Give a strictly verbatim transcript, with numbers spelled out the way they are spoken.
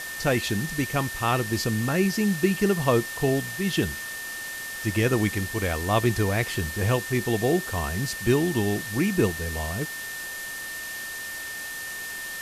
to become part of this amazing beacon of hope called Vision. Together we can put our love into action to help people of all kinds build or rebuild their lives